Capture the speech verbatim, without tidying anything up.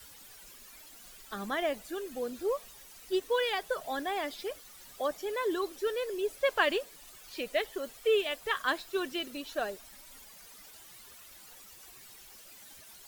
আমার একজন বন্ধু কি করে এত অনায়াসে অচেনা লোকজনের মিশতে পারে সেটা সত্যিই একটা আশ্চর্যের বিষয়।